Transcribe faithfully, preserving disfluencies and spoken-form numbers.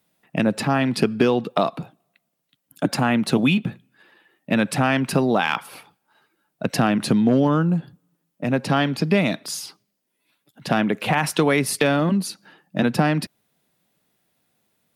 and a time to build up, a time to weep and a time to laugh, a time to mourn and a time to dance, a time to cast away stones and a time to